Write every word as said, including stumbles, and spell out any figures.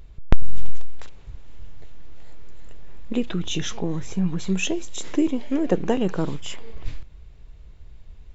летучие школа семь восемь шесть четыре ну и так далее короче